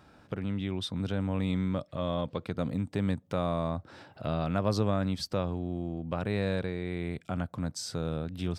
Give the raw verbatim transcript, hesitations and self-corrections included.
V prvním dílu samozřejmě molím, a pak je tam intimita, navazování vztahů, bariéry a nakonec díl